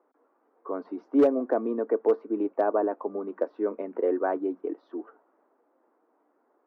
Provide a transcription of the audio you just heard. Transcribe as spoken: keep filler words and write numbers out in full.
Consistía en un camino que posibilitaba la comunicación entre el valle y el sur.